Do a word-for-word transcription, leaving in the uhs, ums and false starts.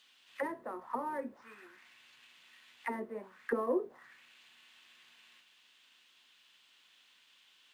That's a hard G. As in goat.